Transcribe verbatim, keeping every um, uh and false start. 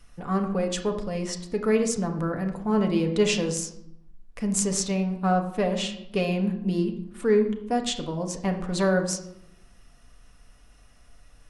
on which were placed the greatest number and quantity of dishes, consisting of fish, game, meat, fruit, vegetables, and preserves.